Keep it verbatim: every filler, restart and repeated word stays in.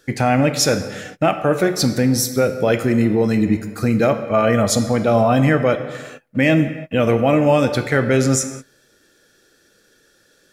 time. Like you said, not perfect. Some things that likely need will need to be cleaned up, uh, you know, at some point down the line here. But man, you know, they're one and one. They took care of business.